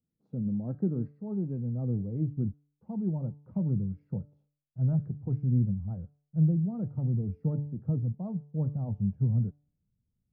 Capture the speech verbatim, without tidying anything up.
in the market or shorted it in other ways would probably want to cover those shorts, and that could push it even higher. And they'd want to cover those shorts because above four thousand two hundred